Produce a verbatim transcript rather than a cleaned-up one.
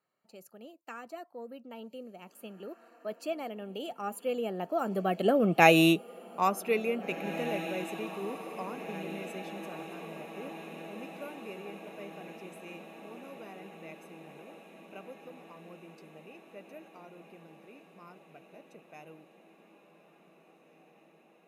చేసుకుని తాజా Covid nineteen వ్యాక్సిన్లు వచ్చే నెల నుండి ఆస్ట్రేలియన్లకు అందుబాటులో ఉంటాయి. Australian technical advisory group on ఇమ్యునైజేషన్స్ అనుమానం మేరకు ఒమిక్రాన్ వేరియంట్లపై పనిచేసే మోనోవాలెంట్ వ్యాక్సిన్లను ప్రభుత్వం ఆమోదించిందని ఫెడరల్ ఆరోగ్య మంత్రి మార్క్ బట్లర్ చెప్పారు.